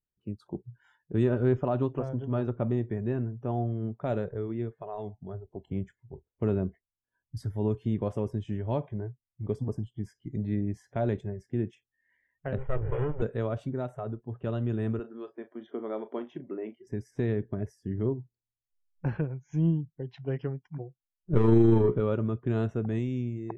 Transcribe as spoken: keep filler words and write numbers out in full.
Desculpa. Eu ia, eu ia falar de outro ah, assunto, mas eu acabei me perdendo. Então, cara, eu ia falar um, mais um pouquinho, tipo, por exemplo, você falou que gosta bastante de rock, né? Gosta bastante de, de Skillet, né? Skillet. Essa banda eu acho engraçado porque ela me lembra dos meus tempos de que eu jogava Point Blank. Não sei se você conhece esse jogo. Sim, Point Blank é muito bom. Eu, eu era uma criança bem